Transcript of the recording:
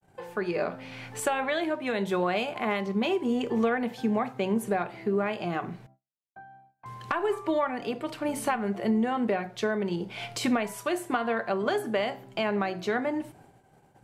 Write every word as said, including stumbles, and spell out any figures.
for you. So I really hope you enjoy and maybe learn a few more things about who I am. I was born on April twenty-seventh in Nuremberg, Germany, to my Swiss mother Elizabeth and my German